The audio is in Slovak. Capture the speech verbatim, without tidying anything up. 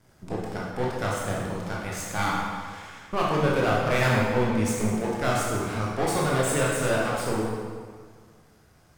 bodka podcaster bodka es ká. No a poďme teda priamo k olympijskému podcastu. Posledné mesiace absolútne